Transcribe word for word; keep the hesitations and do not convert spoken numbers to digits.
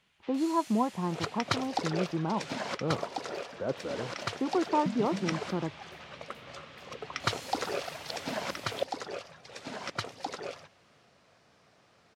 So you have more time for customers who need you most. Oh, that's better. Supercharge your team's product.